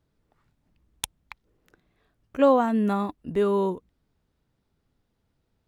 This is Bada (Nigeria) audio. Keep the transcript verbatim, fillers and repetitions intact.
Klo wano beo